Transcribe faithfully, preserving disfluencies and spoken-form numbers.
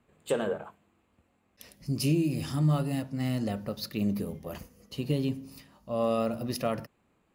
चलें ज़रा जी, हम आ गए अपने लैपटॉप स्क्रीन के ऊपर। ठीक है जी, और अभी स्टार्ट